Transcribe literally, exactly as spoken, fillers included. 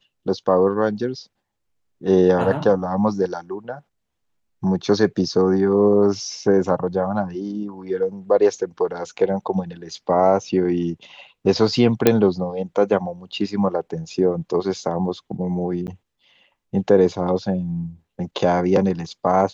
los Power Rangers. Eh, ahora que Ajá. hablábamos de la luna, muchos episodios se desarrollaban ahí, hubieron varias temporadas que eran como en el espacio y eso siempre en los noventa llamó muchísimo la atención, todos estábamos como muy interesados en, en qué había en el espacio